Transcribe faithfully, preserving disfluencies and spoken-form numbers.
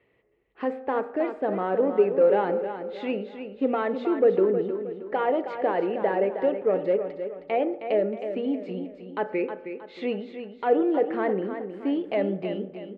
ਹਸਤਾਖਰ ਸਮਾਰੋਹ ਦੇ ਦੌਰਾਨ ਸ਼੍ਰੀ ਹਿਮਾਂਸ਼ੂ ਬਡੋਨੀ, ਕਾਰਜਕਾਰੀ director project N M C ਜੀ ਅਤੇ ਸ਼੍ਰੀ ਅਰੁਣ ਲਖਾਨੀ, ਸੀ ਐਮ ਡੀ